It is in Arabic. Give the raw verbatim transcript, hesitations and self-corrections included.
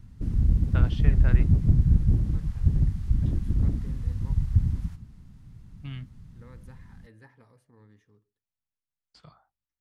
تغشيت هذه. امم اللي هو اتزحلق اتزحلق اصلا ما بيشوط. صح.